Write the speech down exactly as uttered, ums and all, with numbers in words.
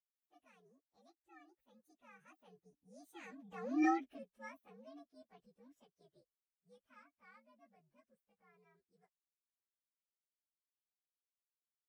Electronic सञ्चिकाः सन्ति येषां download कृत्वा सङ्गणके पठितुं शक्यते यथा कागदबद्धपुस्तकानाम् इव।